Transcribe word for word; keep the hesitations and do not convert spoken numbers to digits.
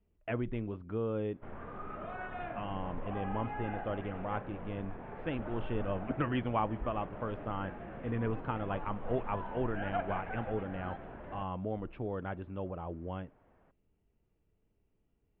everything was good. Um, and then months in, it started getting rocky again. Same bullshit of the reason why we fell out the first time. And then it was kind of like I'm o- I was older now. Well, I am older now, uh, more mature, and I just know what I want.